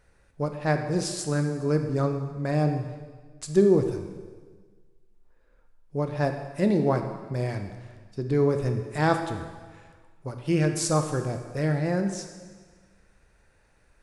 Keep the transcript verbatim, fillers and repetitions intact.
What had this slim, glib young man to do with him? What had any white man to do with him after what he had suffered at their hands?